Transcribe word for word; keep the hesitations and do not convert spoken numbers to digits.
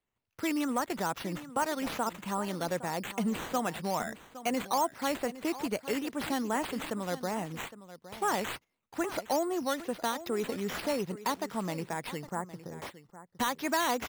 premium luggage options, buttery soft Italian leather bags, and so much more. And is all priced at fifty to eighty percent less than similar brands. Plus, Quince only works with factories that use safe and ethical manufacturing practices. Pack your bags